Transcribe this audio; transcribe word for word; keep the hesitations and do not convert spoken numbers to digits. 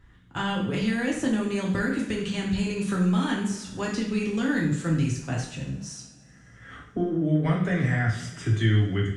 Uh, Harris and O'Neill Burke have been campaigning for months. What did we learn from these questions? Well, one thing has to do with